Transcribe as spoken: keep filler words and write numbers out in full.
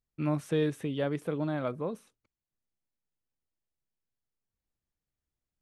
No sé si ya viste alguna de las dos.